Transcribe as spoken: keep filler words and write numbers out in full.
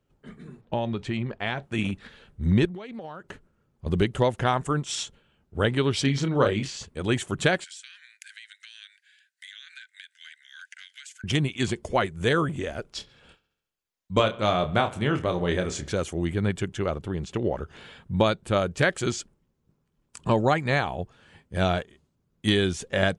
on the team at the midway mark of the Big twelve Conference regular season race, at least for Texas. Some have even gone beyond that midway mark. West Virginia isn't quite there yet. But uh, Mountaineers, by the way, had a successful weekend. They took two out of three in Stillwater. But uh, Texas, uh, right now, uh, is at